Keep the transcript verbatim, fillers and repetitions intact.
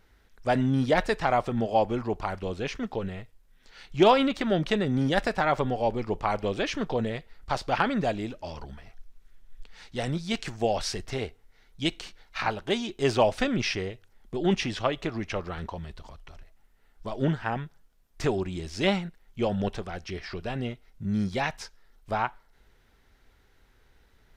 و نیت طرف مقابل رو پردازش میکنه، یا اینه که ممکنه نیت طرف مقابل رو پردازش میکنه پس به همین دلیل آرومه. یعنی یک واسطه، یک حلقه اضافه میشه به اون چیزهایی که ریچارد رنکام اعتقاد داره و اون هم تئوری ذهن یا متوجه شدن نیت و